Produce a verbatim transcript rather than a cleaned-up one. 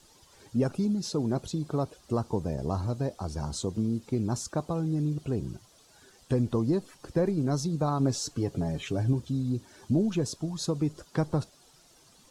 jakými jsou například tlakové lahve a zásobníky na skapalněný plyn. Tento jev, který nazýváme zpětné šlehnutí, může způsobit katastrofu.